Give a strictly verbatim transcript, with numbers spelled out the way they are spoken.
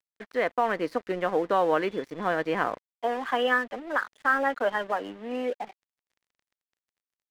即係幫你哋縮短咗好多喎。呢條線開咗之後。誒係啊，咁南沙咧，佢係位於誒